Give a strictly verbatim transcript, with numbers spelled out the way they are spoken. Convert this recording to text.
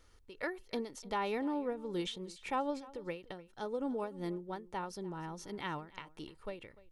The Earth in its diurnal revolutions travels at the rate of a little more than one thousand miles an hour at the equator.